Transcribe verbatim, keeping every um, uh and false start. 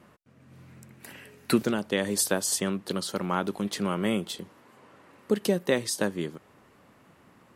Tudo na Terra está sendo transformado continuamente? Por que a Terra está viva?